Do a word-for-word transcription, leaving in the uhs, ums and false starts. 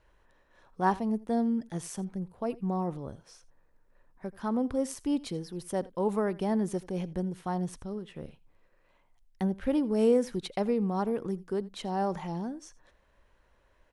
laughing at them as something quite marvelous. Her commonplace speeches were said over again as if they had been the finest poetry. And the pretty ways which every moderately good child has,